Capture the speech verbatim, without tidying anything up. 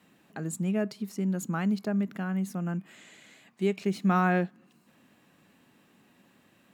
alles negativ sehen, das meine ich damit gar nicht, sondern wirklich mal